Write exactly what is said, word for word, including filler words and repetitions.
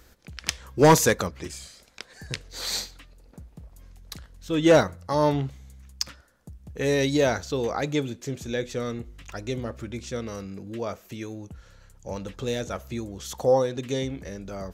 One second, please. So yeah, um, uh, yeah. So I gave the team selection. I gave my prediction on who I feel, on the players I feel will score in the game, and uh,